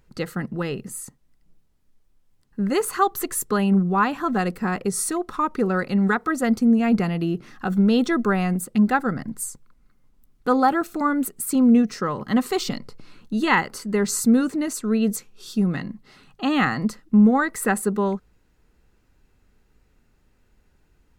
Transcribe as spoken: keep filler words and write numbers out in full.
different ways. This helps explain why Helvetica is so popular in representing the identity of major brands and governments. The letter forms seem neutral and efficient, yet their smoothness reads human and more accessible.